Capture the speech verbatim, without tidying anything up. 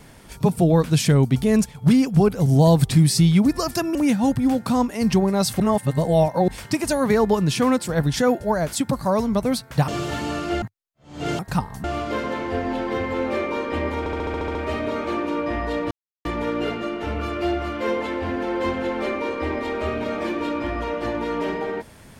Before the show begins, we would love to see you. We'd love to. We hope you will come and join us for the law. Tickets are available in the show notes for every show or at super carlin brothers dot com.